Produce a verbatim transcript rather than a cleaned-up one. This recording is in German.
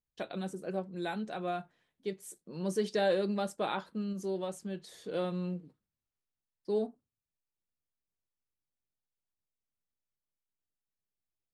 Stadt anders ist als auf dem Land, aber gibt's, muss ich da irgendwas beachten, sowas mit ähm, so?